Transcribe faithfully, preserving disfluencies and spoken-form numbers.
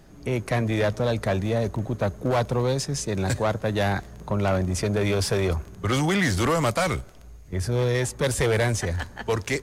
Eh, candidato a la alcaldía de Cúcuta cuatro veces y en la cuarta ya con la bendición de Dios se dio. Bruce Willis, duro de matar. Eso es perseverancia. Porque